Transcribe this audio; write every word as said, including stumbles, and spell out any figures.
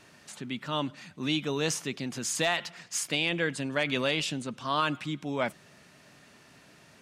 to become legalistic and to set standards and regulations upon people who have